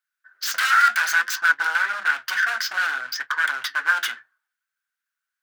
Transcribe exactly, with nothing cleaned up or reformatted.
Stable buzzards may be known by different names according to the region.